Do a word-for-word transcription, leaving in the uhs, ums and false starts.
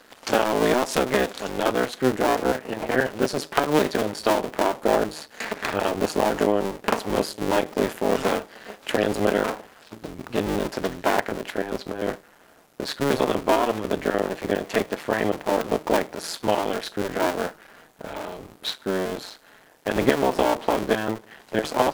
Now we also get another screwdriver in here. This is probably to install the prop guards. Uh, this larger one is most likely for the transmitter, getting into the back of the transmitter. The screws on the bottom of the drone, if you're going to take the frame apart, look like the smaller screwdriver um, screws. And the gimbal's all plugged in. There's also